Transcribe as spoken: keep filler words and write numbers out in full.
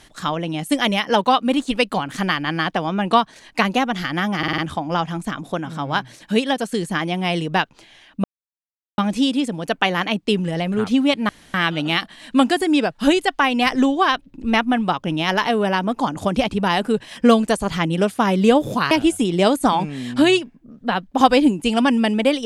เขาอะไรเงี้ยซึ่งอันเนี้ยเราก็ไม่ได้คิดไปก่อนขนาดนั้นนะแต่ว่ามันก็การแก้ปัญหาหน้างานของเราทั้งสามคนอะค่ะว่าเฮ้ยเราจะสื่อสารยังไงหรือแบบบางที่ที่สมมติจะไปร้านไอติมหรืออะไรไม่รู้ที่เวียดนามอย่างเงี้ยมันก็จะมีแบบเฮ้ยจะไปเนี้ยรู้ว่าแมปมันบอกอย่างเงี้ยแล้วไอ้เวลาเมื่อก่อนคนที่อธิบายก็คือลงจากสถานีรถไฟเลี้ยวขวาแยกที่สี่เลี้ยวสองเฮ้ยแบบพอไปถึงจริงแล้วมันมันไม่ได้